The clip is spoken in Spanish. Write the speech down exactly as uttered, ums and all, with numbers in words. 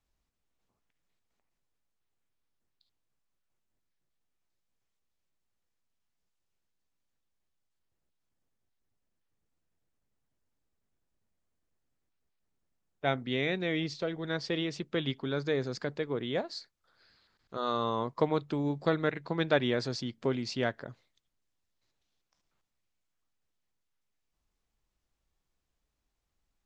También he visto algunas series y películas de esas categorías. Ah, como tú, ¿cuál me recomendarías así, policíaca?